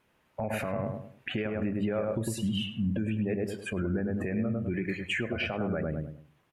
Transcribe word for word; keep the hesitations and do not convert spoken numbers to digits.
Enfin, Pierre dédia aussi une devinette sur le même thème de l'écriture à Charlemagne.